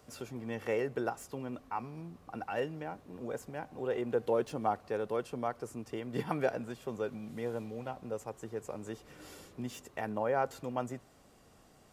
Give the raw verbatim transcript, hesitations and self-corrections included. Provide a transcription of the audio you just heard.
zwischen generell Belastungen am, an allen Märkten, U S-Märkten oder eben der deutsche Markt? Ja, der deutsche Markt ist ein Thema, die haben wir an sich schon seit mehreren Monaten. Das hat sich jetzt an sich nicht erneuert. Nur man sieht